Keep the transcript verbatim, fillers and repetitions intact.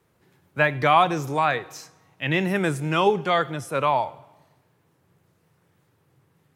that God is light, and in him is no darkness at all.